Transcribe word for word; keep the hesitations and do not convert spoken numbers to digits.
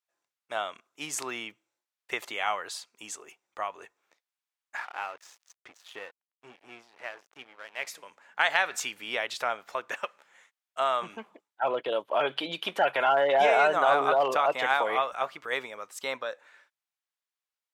Um, easily fifty hours, easily, probably. Alex, piece of shit. He, he has a T V right next to him. I have a T V, I just don't have it plugged up. Um, I'll look it up. I'll, you keep talking. I, yeah, I, yeah, no, I'll, I'll, I'll, talking. I'll, I'll, I'll, I'll keep raving about this game, but